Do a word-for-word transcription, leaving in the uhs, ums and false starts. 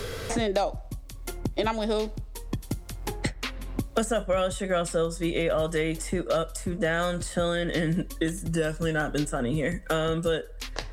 and dope. And I'm with who? What's up, world? It's your girl, Sills V A all day, two up, two down, chilling, and it's definitely not been sunny here. Um, but